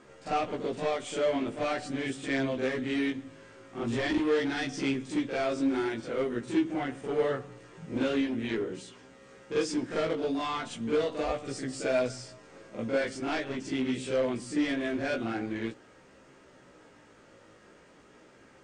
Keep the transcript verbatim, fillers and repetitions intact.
Topical talk show on the Fox News Channel debuted on January nineteenth, two thousand nine to over two point four million viewers. This incredible launch built off the success of Beck's nightly T V show on C N N Headline News.